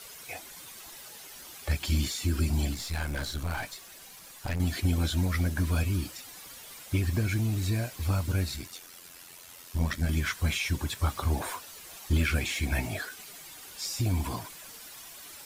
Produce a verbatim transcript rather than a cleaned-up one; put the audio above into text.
Такие силы нельзя назвать, о них невозможно говорить, их даже нельзя вообразить. Можно лишь пощупать покров, лежащий на них, символ.